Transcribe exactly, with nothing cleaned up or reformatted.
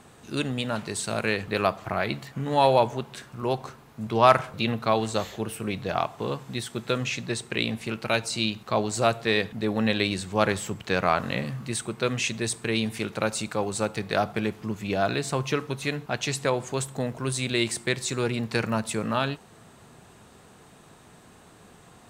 în mina de sare de la Pride nu au avut loc doar din cauza cursului de apă. Discutăm și despre infiltrații cauzate de unele izvoare subterane, discutăm și despre infiltrații cauzate de apele pluviale, sau cel puțin acestea au fost concluziile experților internaționali.